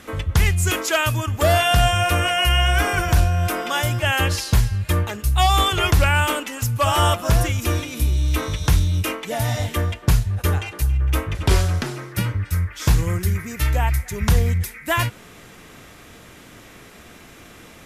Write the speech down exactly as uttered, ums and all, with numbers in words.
It's a troubled world, my gosh, and all around is poverty. Yeah. Surely we've got to make that